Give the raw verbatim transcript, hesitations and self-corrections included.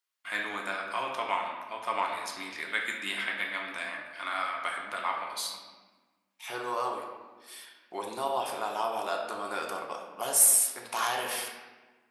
حلو ده، آه طبعًا، آه طبعًا يا زميلي الراكت دي حاجة جامدة يعني، أنا باحب ألعبها أصلًا. حلو أوي. وننوع في الألعاب على قد ما نقدر بقى، بس أنت عارف